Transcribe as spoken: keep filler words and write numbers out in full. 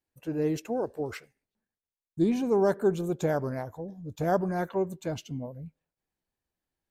of today's Torah portion. These are the records of the tabernacle, the tabernacle of the testimony,